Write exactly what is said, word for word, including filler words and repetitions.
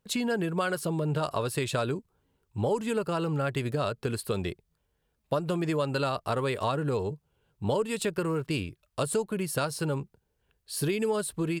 ప్రాచీన నిర్మాణ సంబంధ అవశేషాలు మౌర్యుల కాలం నాటివిగా తెలుస్తోంది, పంతొమ్మిది వందల అరవై ఆరులో మౌర్య చక్రవర్తి అశోకుడి శాసనం శ్రీనివాస్పురి